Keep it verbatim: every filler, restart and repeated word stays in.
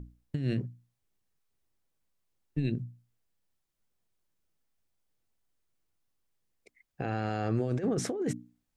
嗯うん。ああ、もうでもそうです。